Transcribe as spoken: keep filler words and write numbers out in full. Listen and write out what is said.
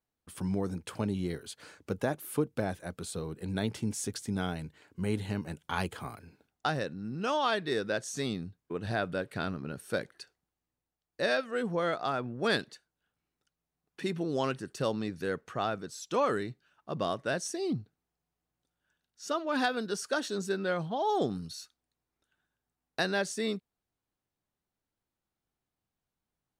for more than twenty years, but that foot bath episode in nineteen sixty-nine made him an icon. I had no idea that scene would have that kind of an effect. Everywhere I went, people wanted to tell me their private story about that scene. Some were having discussions in their homes. And that scene